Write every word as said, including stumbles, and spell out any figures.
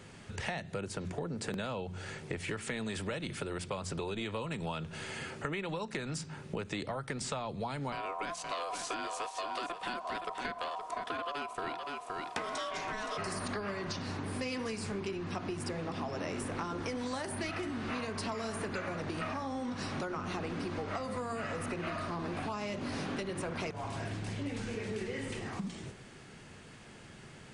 pet, but it's important to know if your family's ready for the responsibility of owning one. Hermina Wilkins with the Arkansas Weimar. Discourage families from getting puppies during the holidays um, unless they can, you know, tell us that they're going to be home, they're not having people over, it's going to be calm and quiet, then it's okay.